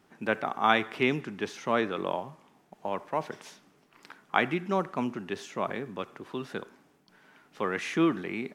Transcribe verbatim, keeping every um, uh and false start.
that I came to destroy the law or prophets. I did not come to destroy, but to fulfill. For assuredly